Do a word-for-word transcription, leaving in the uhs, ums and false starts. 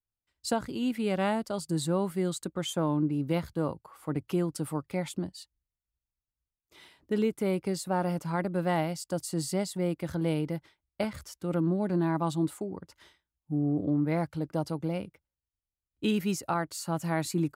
Zag Evie eruit als de zoveelste persoon die wegdook voor de kilte voor Kerstmis. De littekens waren het harde bewijs dat ze zes weken geleden echt door een moordenaar was ontvoerd, hoe onwerkelijk dat ook leek. Evie's arts had haar